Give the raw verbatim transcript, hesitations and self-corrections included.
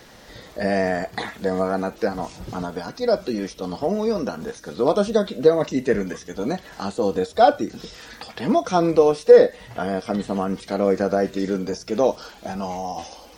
えー、電話が鳴って、あの、真鍋明という人の本を読んだんですけど、私が電話聞いてるんですけどね、あ、そうですかって言って、とても感動して、えー、神様に力をいただいているんですけど、あの